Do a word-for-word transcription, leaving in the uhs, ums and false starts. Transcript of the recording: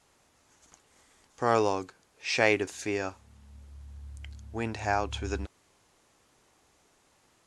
Prologue. Shade of fear. Wind howled through the night.